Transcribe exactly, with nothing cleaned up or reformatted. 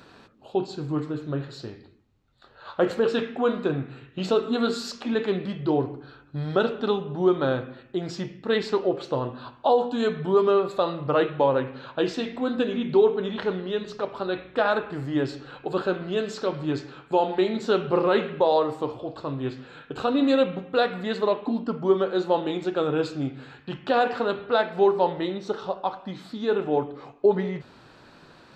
God se woord het vir my gesê. Hy het vir my gesê, Quentin, hier sal ewe skielik in die dorp myrtelbome en sipresse opstaan, altwee bome van bruikbaarheid. Hy sê, Quentin, hierdie dorp en hierdie gemeenskap gaan 'n kerk wees, of 'n gemeenskap wees, waar mense bruikbaar vir God gaan wees. Dit gaan nie meer 'n plek wees waar daar koeltebome is, waar mense kan rus nie. Die kerk gaan 'n plek word waar mense geaktiveer word om hierdie